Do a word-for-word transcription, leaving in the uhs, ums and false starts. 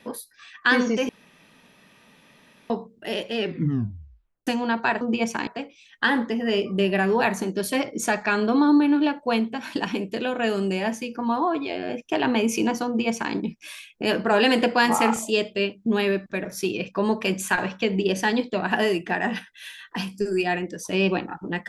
antes, sí, sí, sí. Eh, eh, en una parte, diez años antes de, de graduarse. Entonces, sacando más o menos la cuenta, la gente lo redondea así como, oye, es que la medicina son diez años. Eh, probablemente puedan ser Wow. siete nueve, pero sí, es como que sabes que diez años te vas a dedicar a, a estudiar. Entonces, bueno, es una